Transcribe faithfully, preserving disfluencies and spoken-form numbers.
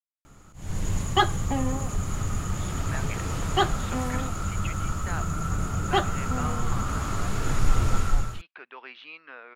d'origine